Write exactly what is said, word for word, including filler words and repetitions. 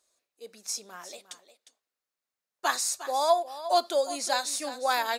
Et puis ti malet. Passeport, autorisation voyage